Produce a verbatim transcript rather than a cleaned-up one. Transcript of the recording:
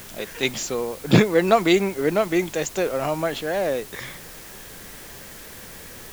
I think so. we're not being we're not being tested on how much, right?